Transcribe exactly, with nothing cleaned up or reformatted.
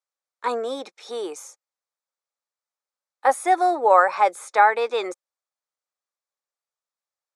I need peace. A civil war had started in